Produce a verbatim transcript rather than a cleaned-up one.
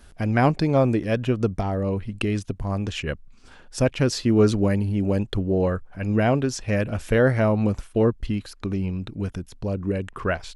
And mounting on the edge of the barrow, he gazed upon the ship, such as he was when he went to war, and round his head a fair helm with four peaks gleamed with its blood-red crest.